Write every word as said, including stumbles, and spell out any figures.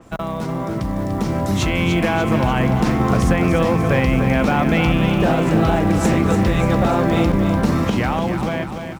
She doesn't like a single thing about me. Doesn't like a single thing about me. She always wears